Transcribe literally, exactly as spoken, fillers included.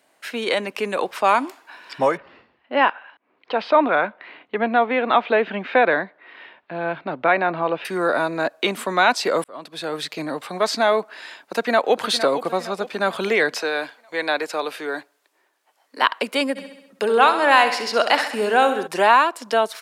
en de kinderopvang. Mooi. Ja. Ja, Sandra, je bent nou weer een aflevering verder. Uh, nou, bijna een half uur aan uh, informatie over antroposofische kinderopvang. Wat, is nou, wat heb je nou opgestoken? Wat, wat heb je nou geleerd uh, weer na dit half uur? Nou, ik denk het belangrijkste is wel echt die rode draad. Dat